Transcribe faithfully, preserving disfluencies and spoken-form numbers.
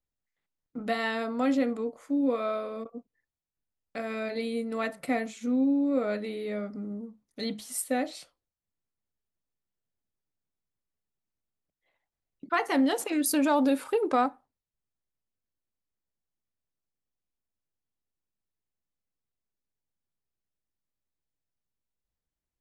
Ben, moi, j'aime beaucoup euh, euh, les noix de cajou, euh, les, euh, les pistaches. Ouais, t'aimes bien ce, ce genre de fruits ou pas?